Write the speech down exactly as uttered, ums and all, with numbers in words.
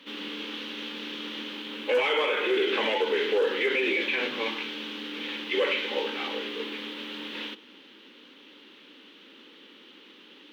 What I want to do is come over before. Your meeting at ten o'clock? You want you to come over now.